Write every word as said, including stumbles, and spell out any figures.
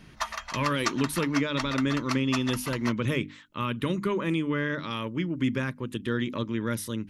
All right, looks like we got about a minute remaining in this segment, but hey, uh, don't go anywhere. Uh, we will be back with the Dirty Ugly Wrestling